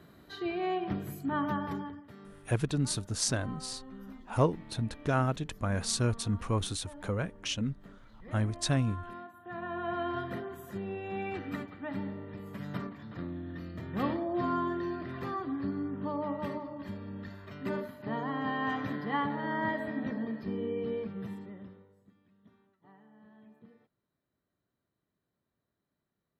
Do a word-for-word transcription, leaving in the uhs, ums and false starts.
She smiled. Evidence of the sense, helped and guarded by a certain process of correction, I retain.